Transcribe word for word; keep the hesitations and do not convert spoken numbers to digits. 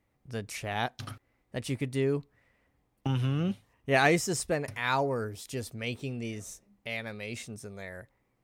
the chat that you could do. Mm-hmm. Yeah, I used to spend hours just making these animations in there.